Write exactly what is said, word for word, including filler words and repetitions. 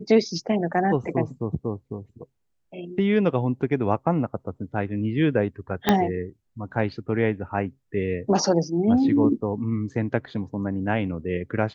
重視したいのかなそうって感じ。そうそうそうそうそう。えーっていうのが本当けど分かんなかったですね。最初にじゅう代とかっはい。て、まあ会社とりあえず入って、まあそうですね。まあ仕事、うん、選択肢もそんなにないので、暮らし